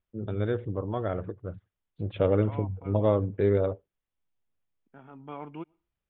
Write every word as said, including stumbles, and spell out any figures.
انا ليه في البرمجة على فكرة. انت شغالين في اه ف البرمجة بايه بقى؟ باردوين.